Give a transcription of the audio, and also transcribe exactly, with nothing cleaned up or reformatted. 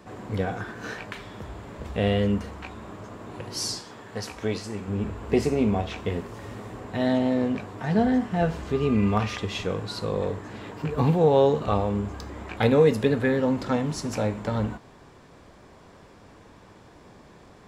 Yeah, and yes, that's basically basically much it. And I don't have really much to show, so overall, um, I know it's been a very long time since I've done